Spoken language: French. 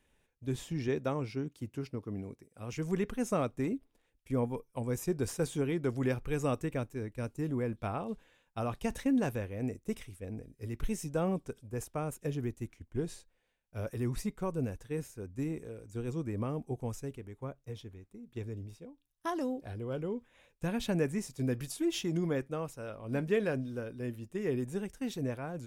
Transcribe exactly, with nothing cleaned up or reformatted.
de sujets, d'enjeux qui touchent nos communautés. Alors, je vais vous les présenter, puis on va, on va essayer de s'assurer de vous les représenter quand, quand il ou elle parle. Alors, Catherine Lavarenne est écrivaine, elle est présidente d'Espace L G B T Q plus, euh, elle est aussi coordonnatrice des, euh, du réseau des membres au Conseil québécois L G B T. Bienvenue à l'émission. Allô. Allô, allô. Tara Chanadi, c'est une habituée chez nous maintenant. Ça, on aime bien la, la, l'inviter. Elle est directrice générale du